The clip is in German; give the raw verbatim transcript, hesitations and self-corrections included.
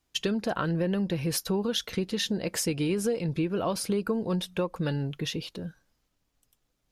bestimmte Anwendung der historisch-kritischen Exegese in Bibelauslegung und Dogmengeschichte.